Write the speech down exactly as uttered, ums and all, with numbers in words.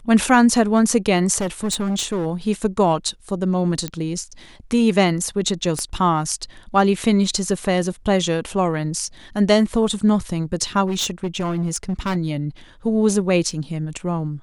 When Franz had once again set foot on shore, he forgot, for the moment at least, the events which had just passed, while he finished his affairs of pleasure at Florence, and then thought of nothing but how he should rejoin his companion, who was awaiting him at Rome.